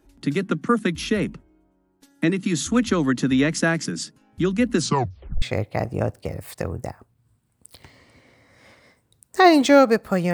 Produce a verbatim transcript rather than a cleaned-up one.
to get the perfect shape. And if you switch over to the x-axis, you'll get this. شرکت یاد گرفته بودم. در اینجا به پایان